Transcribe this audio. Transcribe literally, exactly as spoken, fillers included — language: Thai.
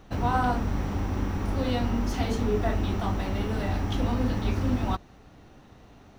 ว่าคือยังใช้ชีวิตแบบนี้ต่อไปเรื่อยๆคิดว่ามันจะดีขึ้นไหมวะ